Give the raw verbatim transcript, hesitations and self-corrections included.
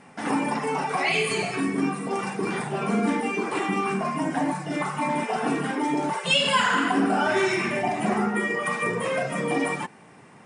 Crazy. Ika.